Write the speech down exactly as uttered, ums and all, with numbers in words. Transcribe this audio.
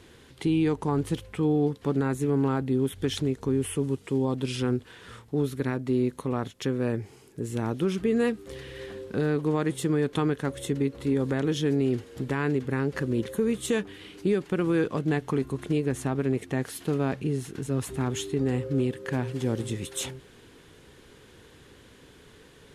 i o koncertu pod nazivom Mladi uspešni koji u subotu održan u zgradi Kolarčeve zadužbine. Govorit ćemo i o tome kako će biti obeleženi dani Branka Miljkovića i o prvoj od nekoliko knjiga sabranih tekstova iz zaostavštine Mirka Đorđevića.